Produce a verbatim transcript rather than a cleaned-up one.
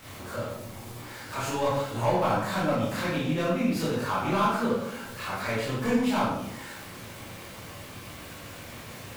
克。他说，老板看到你开着一辆绿色的卡迪拉克，他开车跟上你。